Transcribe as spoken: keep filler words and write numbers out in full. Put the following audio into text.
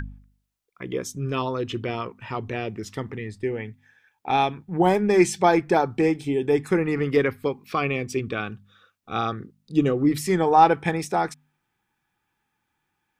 I guess, knowledge about how bad this company is doing. Um, when they spiked up big here, they couldn't even get a full financing done. Um, you know, we've seen a lot of penny stocks